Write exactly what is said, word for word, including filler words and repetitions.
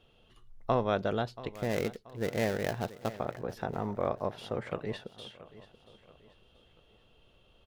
Over the last decade, the area has suffered with a number of social issues.